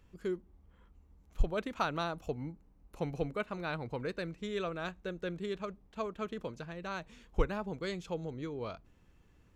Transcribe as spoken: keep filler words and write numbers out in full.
คือผมว่าที่ผ่านมาผมผมผมก็ทำงานของผมได้เต็มที่แล้วนะเต็มเต็มที่เท่าเท่าเท่าที่ผมจะให้ได้หัวหน้าผมก็ยังชมผมอยู่อ่ะ